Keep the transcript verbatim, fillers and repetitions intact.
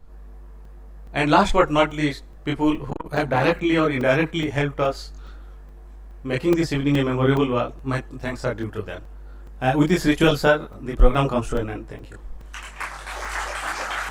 And last but not least, people who have directly or indirectly helped us making this evening a memorable one, my thanks are due to them. Uh, with this ritual, sir, the program comes to an end. Thank you.